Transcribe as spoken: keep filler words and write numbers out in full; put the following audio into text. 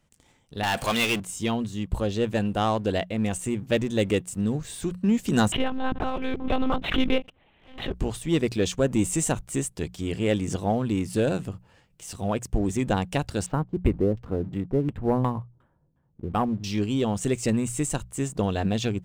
La première édition du projet Vendor de la M R C Vallée de la Gatineau, soutenu financièrement par le gouvernement du Québec, se poursuit avec le choix des six artistes qui réaliseront les œuvres qui seront exposées dans quatre sentiers pédestres du territoire. Les membres du jury ont sélectionné six artistes dont la majorité